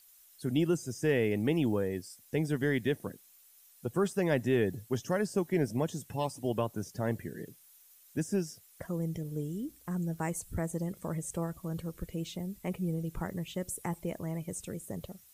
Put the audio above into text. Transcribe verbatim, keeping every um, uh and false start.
So needless to say, in many ways, things are very different. The first thing I did was try to soak in as much as possible about this time period. This is Kalinda Lee. I'm the Vice President for Historical Interpretation and Community Partnerships at the Atlanta History Center.